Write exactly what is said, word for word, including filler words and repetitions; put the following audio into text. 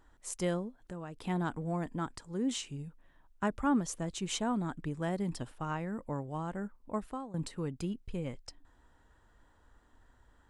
Still, though I cannot warrant not to lose you, I promise that you shall not be led into fire or water or fall into a deep pit."